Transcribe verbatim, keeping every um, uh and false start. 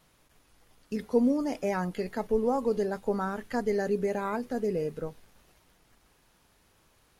Il comune è anche il capoluogo della comarca della Ribera Alta del Ebro.